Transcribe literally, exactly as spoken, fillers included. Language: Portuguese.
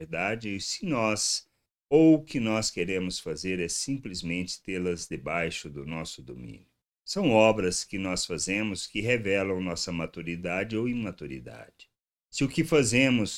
verdade? E se nós, ou o que nós queremos fazer é simplesmente tê-las debaixo do nosso domínio. São obras que nós fazemos que revelam nossa maturidade ou imaturidade. Se o que fazemos